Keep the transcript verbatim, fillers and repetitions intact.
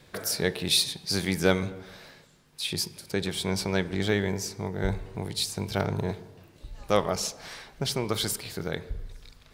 Jakiś z widzem. Ci tutaj dziewczyny są najbliżej, więc mogę mówić centralnie do was. Zresztą do wszystkich tutaj.